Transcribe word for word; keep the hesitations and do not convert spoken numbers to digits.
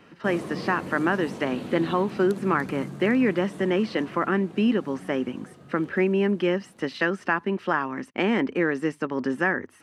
place to shop for Mother's Day, then Whole Foods Market. They're your destination for unbeatable savings, from premium gifts to show-stopping flowers and irresistible desserts.